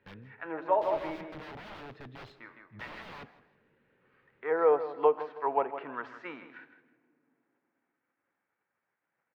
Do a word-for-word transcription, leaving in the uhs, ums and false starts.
and the result will be to just you. Eros looks for what it can receive.